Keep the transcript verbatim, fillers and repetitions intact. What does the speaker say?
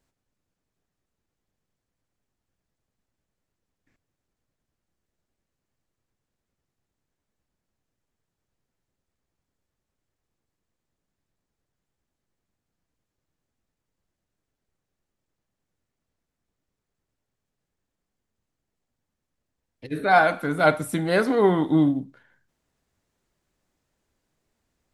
Exato, exato. Se mesmo o,